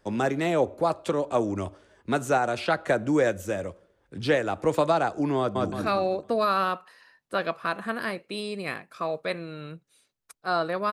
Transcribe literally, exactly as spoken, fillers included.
Marineo quattro a uno, Mazzara Sciacca due a zero, Gela Pro Favara uno a due เขาตัวจักรพรรดิท่านไอตี้เนี่ยเขาเป็นเอ่อเรียกว่า